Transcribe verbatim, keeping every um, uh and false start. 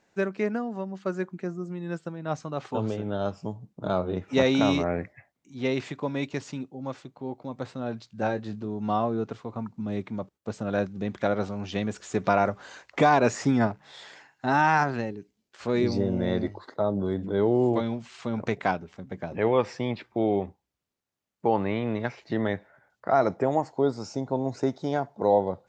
fizeram o quê? "Não, vamos fazer com que as duas meninas também nasçam da Também força". nasçam. Ah, velho, E aí sacanagem. e aí ficou meio que assim, uma ficou com uma personalidade do mal e outra ficou com meio que uma personalidade do bem, porque elas eram gêmeas que se separaram. Cara, assim, ó, ah, velho, foi um Genérico, tá doido. foi Eu um foi um pecado, foi um pecado. eu assim, tipo, pô, nem nem assisti, mas, cara, tem umas coisas assim que eu não sei quem aprova.